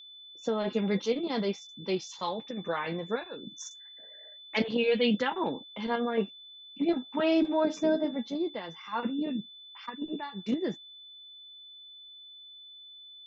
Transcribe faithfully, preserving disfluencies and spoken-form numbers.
So, like, in Virginia, they s they salt and brine the roads, and here they don't, and I'm like, "You have way more snow than Virginia does. How do you how do you not do this?"